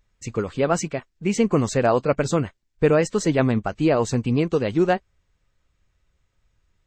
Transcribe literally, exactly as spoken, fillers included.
Psicología básica, dicen conocer a otra persona, pero a esto se llama empatía o sentimiento de ayuda.